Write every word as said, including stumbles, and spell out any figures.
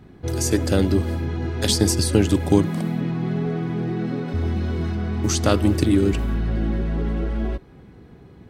aceitando as sensações do corpo, o estado interior.